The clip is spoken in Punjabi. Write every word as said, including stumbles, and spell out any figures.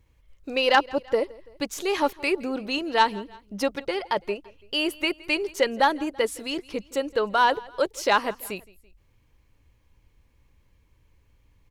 ਮੇਰਾ ਪੁੱਤਰ ਪਿਛਲੇ ਹਫ਼ਤੇ ਦੂਰਬੀਨ ਰਾਹੀਂ ਜੁਪੀਟਰ ਅਤੇ ਇਸ ਦੇ ਤਿੰਨ ਚੰਦਾਂ ਦੀ ਤਸਵੀਰ ਖਿੱਚਣ ਤੋਂ ਬਾਅਦ ਉਤਸ਼ਾਹਿਤ ਸੀ।